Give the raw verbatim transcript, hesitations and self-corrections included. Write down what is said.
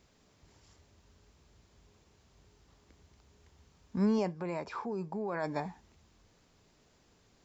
нет блядь хуй города